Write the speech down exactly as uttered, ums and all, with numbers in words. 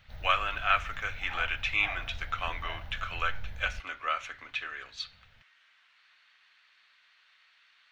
While in Africa, he led a team into the Congo to collect ethnographic materials.